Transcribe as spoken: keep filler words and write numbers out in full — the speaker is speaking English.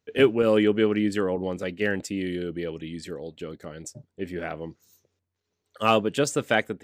It will. You'll be able to use your old ones. I guarantee you you'll be able to use your old Joy-Cons if you have them. Uh, but just the fact that